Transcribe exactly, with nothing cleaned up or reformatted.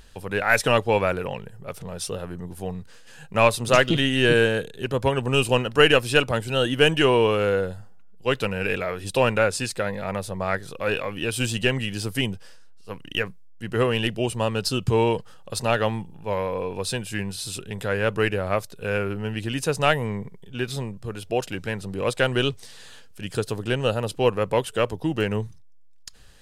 Og for det, ej, jeg skal nok prøve at være lidt ordentlig, i hvert fald når jeg sidder her ved mikrofonen. Nå, som sagt, lige øh, et par punkter på nyhedsrunden. Brady officielt pensioneret. I vendte jo øh, rygterne, eller historien der sidste gang, Anders og Markus, og, og jeg synes, I gennemgik det så fint. Så jeg, vi behøver egentlig ikke bruge så meget mere tid på at snakke om, hvor, hvor sindssyg en karriere Brady har haft. Uh, men vi kan lige tage snakken lidt sådan på det sportslige plan, som vi også gerne vil. Fordi Christopher Glenved, han har spurgt, hvad boks gør på Q B nu.